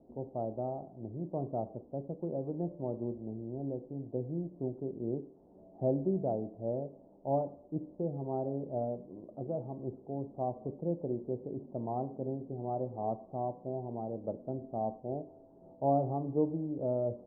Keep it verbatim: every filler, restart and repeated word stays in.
को फ़ायदा नहीं पहुंचा सकता, ऐसा कोई एविडेंस मौजूद नहीं है। लेकिन दही चूँकि एक हेल्दी डाइट है और इससे हमारे अगर हम इसको साफ़ सुथरे तरीके से इस्तेमाल करें कि हमारे हाथ साफ़ हों, हमारे बर्तन साफ़ हों और हम जो भी